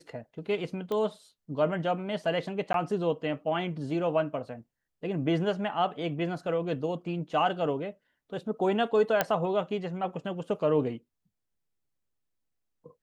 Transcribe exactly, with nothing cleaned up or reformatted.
है, क्योंकि इसमें तो गवर्नमेंट जॉब में सिलेक्शन के चांसेस होते हैं पॉइंट जीरो वन परसेंट, लेकिन बिजनेस में आप एक बिजनेस करोगे, दो तीन चार करोगे, तो इसमें कोई ना कोई तो ऐसा होगा कि जिसमें आप कुछ ना कुछ तो करोगे ही।